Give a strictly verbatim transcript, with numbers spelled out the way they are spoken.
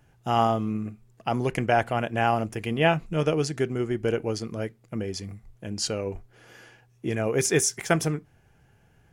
Um, I'm looking back on it now and I'm thinking, yeah, no, that was a good movie, but it wasn't like amazing. And so, you know, it's, it's sometimes